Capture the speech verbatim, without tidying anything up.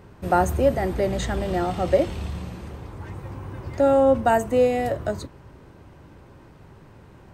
বাস দিয়ে দেন প্লেনের সামনে নেওয়া হবে। তো বাস দিয়ে